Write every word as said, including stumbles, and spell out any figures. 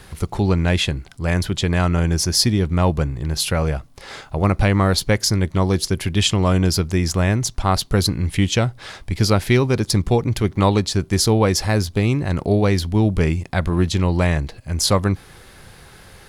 of the Kulin Nation, lands which are now known as the City of Melbourne in Australia. I want to pay my respects and acknowledge the traditional owners of these lands, past, present and future, because I feel that it's important to acknowledge that this always has been and always will be Aboriginal land and sovereign.